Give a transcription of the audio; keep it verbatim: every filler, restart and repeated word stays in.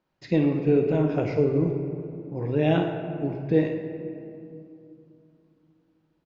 Azken urteotan jaso du, ordea, urte